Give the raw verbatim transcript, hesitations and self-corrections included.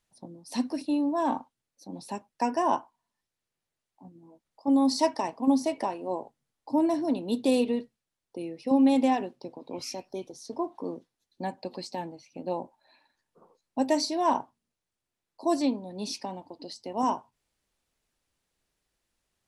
その作品はその作家があのこの社会この世界をこんな風に見ているっていう表明であるっていうことをおっしゃっていてすごく納得したんですけど、私は個人の西加奈子としては